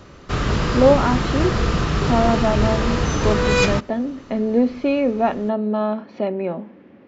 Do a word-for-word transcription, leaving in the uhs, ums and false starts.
Loh Ashish, Saravanan Gopinathan, and Lucy Ratnammah Samuel.